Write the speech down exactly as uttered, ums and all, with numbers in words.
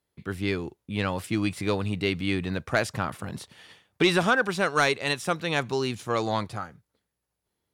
pay-per-view, you know, a few weeks ago when he debuted in the press conference. But he's one hundred percent right, and it's something I've believed for a long time.